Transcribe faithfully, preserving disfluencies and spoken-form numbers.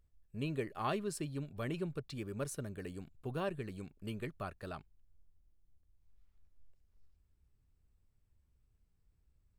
நீங்கள் ஆய்வு செய்யும் வணிகம் பற்றிய விமர்சனங்களையும் புகார்களையும் நீங்கள் பார்க்கலாம்.